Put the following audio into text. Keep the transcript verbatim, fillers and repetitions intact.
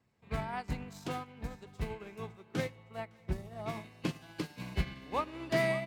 Rising sun with the tolling of the great black bell. One day